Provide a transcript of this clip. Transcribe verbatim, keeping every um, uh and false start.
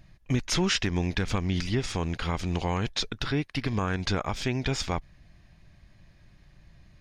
Mit Zustimmung der Familie von Gravenreuth trägt die Gemeinde Affing das Wappen